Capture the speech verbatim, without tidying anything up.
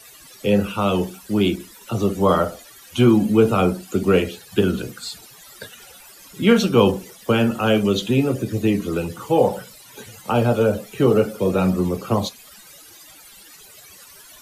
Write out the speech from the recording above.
in how we, as it were, do without the great buildings. Years ago, when I was Dean of the Cathedral in Cork, I had a curate called Andrew McCroskey.